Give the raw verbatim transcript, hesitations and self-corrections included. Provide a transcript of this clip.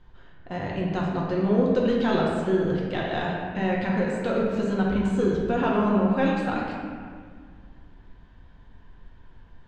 eh, inte haft något emot att bli kallad svikare. Eh, kanske stå upp för sina principer, hade hon nog själv sagt.